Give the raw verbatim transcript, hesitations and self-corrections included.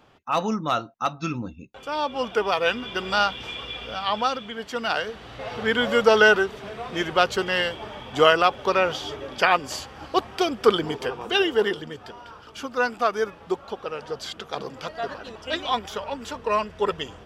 আবুল মাল আব্দুল মুহিত। তা বলতে পারেন যে না, আমার বিবেচনায় বিরোধী দলের নির্বাচনে জয়লাভ করার চান্স অত্যন্ত লিমিটেড, ভেরি ভেরি লিমিটেড। সুতরাং তাদের দুঃখ করার যথেষ্ট কারণ থাকতে পারে। এই অংশ অংশগ্রহণ করবেই।